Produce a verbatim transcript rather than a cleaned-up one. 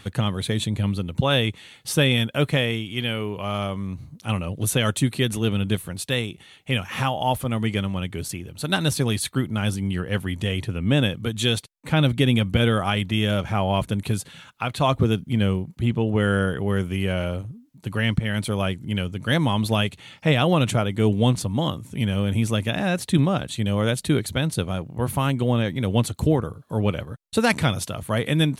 the conversation comes into play, saying, okay, you know, um, I don't know, let's say our two kids live in a different state, you know, how often are we going to want to go see them? So not necessarily scrutinizing your every day to the minute, but just kind of getting a better idea of how often, because I've talked with, you know, people where, where the, uh, the grandparents are like, you know, the grandmom's like, hey, I want to try to go once a month, you know, and he's like, ah, that's too much, you know, or that's too expensive. I, we're fine going, at, you know, once a quarter or whatever. So that kind of stuff, right? And then